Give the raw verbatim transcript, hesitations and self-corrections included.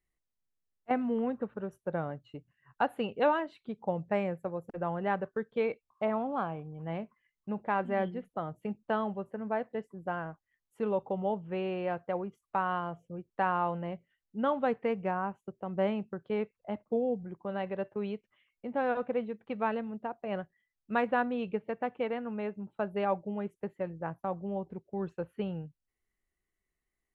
É muito frustrante. Assim, eu acho que compensa você dar uma olhada porque é online, né? No caso, é à Sim. distância. Então, você não vai precisar se locomover até o espaço e tal, né? Não vai ter gasto também, porque é público, né? Gratuito. Então, eu acredito que vale muito a pena. Mas, amiga, você está querendo mesmo fazer alguma especialização, algum outro curso assim?